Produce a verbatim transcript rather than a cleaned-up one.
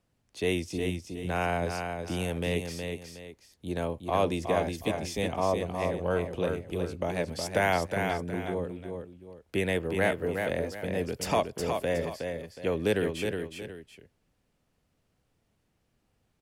Jay-Z, Nas, D M X, you know, all these guys, fifty Cent, all of them had wordplay. It was about having style coming out of New York, being able to rap real fast, being able to talk real fast. Yo, literature.